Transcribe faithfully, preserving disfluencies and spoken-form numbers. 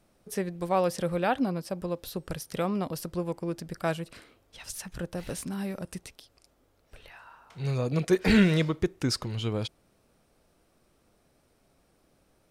Це відбувалось регулярно, але це було б супер стрьомно, особливо коли тобі кажуть, я все про тебе знаю, а ти такий, бля. Ну, да, ну ти ніби під тиском живеш.